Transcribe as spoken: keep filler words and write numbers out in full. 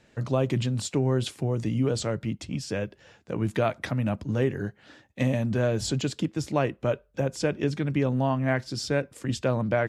our glycogen stores for the U S R P T set that we've got coming up later. And uh, so just keep this light. But that set is going to be a long axis set, freestyle and back